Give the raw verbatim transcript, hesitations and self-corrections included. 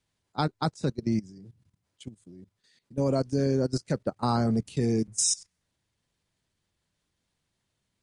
I, I took it easy, truthfully. You know what I did? I just kept an eye on the kids.